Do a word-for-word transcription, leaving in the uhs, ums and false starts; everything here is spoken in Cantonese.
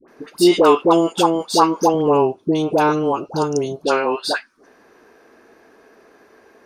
知道東涌新中路邊間雲吞麵最好食